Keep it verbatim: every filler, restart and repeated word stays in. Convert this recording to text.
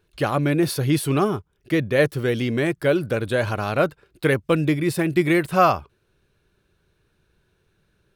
کیا میں نے صحیح سنا کہ ڈیتھ ویلی میں کل درجہ حرارت ترپن ڈگری سینٹی گریڈ تھا؟